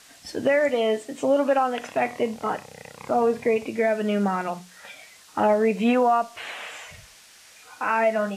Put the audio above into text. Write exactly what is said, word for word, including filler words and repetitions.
So there it is. It's a little bit unexpected, but it's always great to grab a new model. Uh, review up, I don't